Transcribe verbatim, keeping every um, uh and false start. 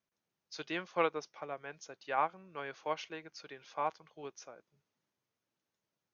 Zudem fordert das Parlament seit Jahren neue Vorschläge zu den Fahrt- und Ruhezeiten.